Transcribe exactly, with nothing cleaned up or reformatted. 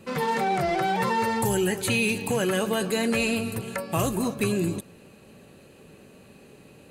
కొలచి కొలవగనే అగుపించు